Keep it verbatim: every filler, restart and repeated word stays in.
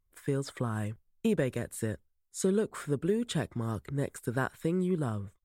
feels fly. eBay gets it. So look for the blue check mark next to that thing you love.